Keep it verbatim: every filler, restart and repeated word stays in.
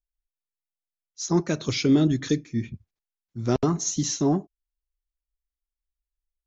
cent quatre chemin du Crécu, vingt, six cents,